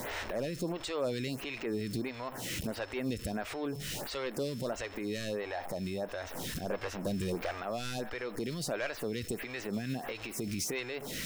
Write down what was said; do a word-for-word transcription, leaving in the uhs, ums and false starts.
Te agradezco mucho a Belén Gil, que desde Turismo nos atiende, están a full, sobre todo por las actividades de las candidatas a representantes del carnaval, pero queremos hablar sobre este fin de semana equis equis ele,